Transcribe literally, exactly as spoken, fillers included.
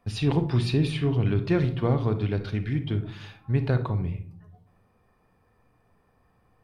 ainsi repoussé sur le territoire de la tribu de Metacomet.